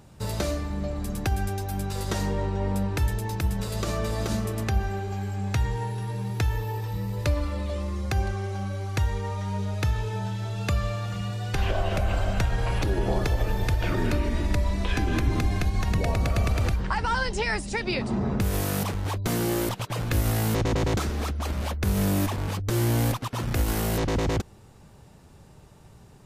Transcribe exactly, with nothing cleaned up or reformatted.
Tribute.